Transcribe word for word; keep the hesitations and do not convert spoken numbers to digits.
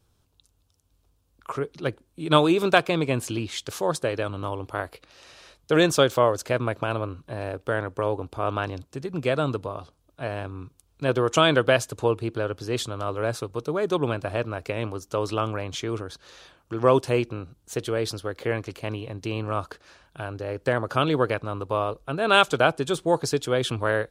like, you know, even that game against Laois, the first day down in Nolan Park, their inside forwards, Kevin McManaman, uh, Bernard Brogan, Paul Mannion, they didn't get on the ball. Um, now, they were trying their best to pull people out of position and all the rest of it, but the way Dublin went ahead in that game was those long-range shooters, rotating situations where Kieran Kilkenny and Dean Rock and uh, Dermot Connolly were getting on the ball. And then after that, they just work a situation where